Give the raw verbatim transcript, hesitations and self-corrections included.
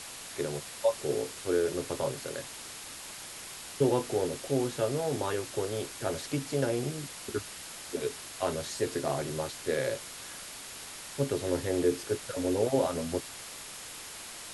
けども、小学校、それのパターンですよね。小学校の校舎の真横に、あの敷地内に、あの施設がありまして、もっとその辺で作ったものを、あの、も